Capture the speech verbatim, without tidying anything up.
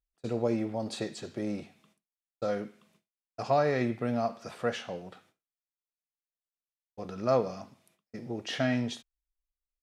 to the way you want it to be. So the higher you bring up the threshold, or the lower, it will change